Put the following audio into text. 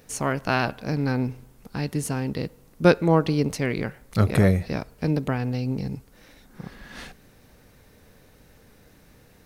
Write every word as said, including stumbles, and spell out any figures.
sort that, and then I designed it, but more the interior. Okay. Yeah, yeah. And the branding and.